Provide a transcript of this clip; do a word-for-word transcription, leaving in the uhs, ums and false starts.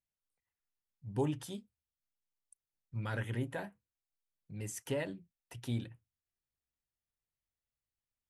بولكي، مارغريتا، مسكال، تكيلا.